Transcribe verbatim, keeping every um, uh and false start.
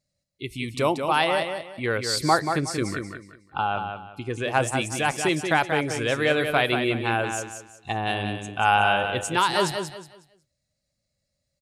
If you, if you don't, don't buy it, you're a you're smart, smart consumer, consumer. Uh, because, because it has it the exact, exact same, same trappings that every other fighting game has, and uh, it's not as